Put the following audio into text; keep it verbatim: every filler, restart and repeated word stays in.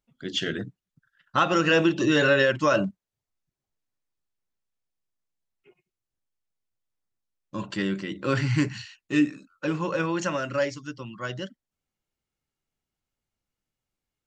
Qué chévere. Ah, pero que era virtu- de realidad virtual. Ok, ok. Eh, Hay un juego, hay un juego que se llama Rise of the Tomb Raider.